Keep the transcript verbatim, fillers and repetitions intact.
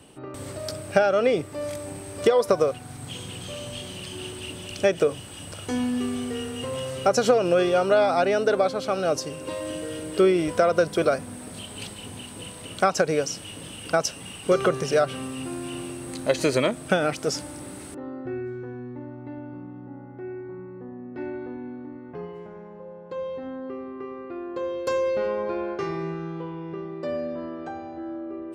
হ্যাঁ রনি, কি অবস্থা তোর? এই তো। আচ্ছা শোন, ওই আমরা আরিয়ানদের বাসার সামনে আছি, তুই তাড়াতাড়ি চলে আয়। আচ্ছা ঠিক আছে, আচ্ছা ওয়েট করতেছি। আস। আসতেছে না? হ্যাঁ আসতেছে।